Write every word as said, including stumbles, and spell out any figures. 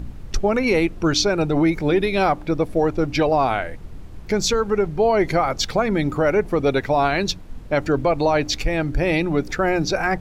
twenty-eight percent in the week leading up to the fourth of July. Conservative boycotts claiming credit for the declines after Bud Light's campaign with trans activists